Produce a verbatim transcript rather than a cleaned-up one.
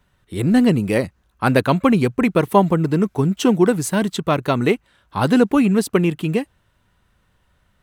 என்னங்க நீங்க! அந்த கம்பெனி எப்படி பெர்ஃபார்ம் பண்ணுதுன்னு கொஞ்சம் கூட விசாரிச்சு பார்க்காமலே அதுல போய் இன்வெஸ்ட் பண்ணிருக்கீங்க.